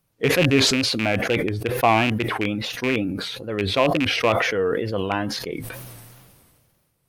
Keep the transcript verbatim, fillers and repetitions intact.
If a distance metric is defined between strings, the resulting structure is a landscape.